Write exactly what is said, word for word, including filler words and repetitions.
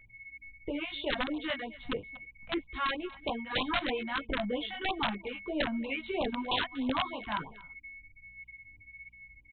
તે શરમજનક છે કે સ્થાનિક સંગ્રહાલયના પ્રદર્શનો માટે કોઈ અંગ્રેજી અનુવાદ ન હતા.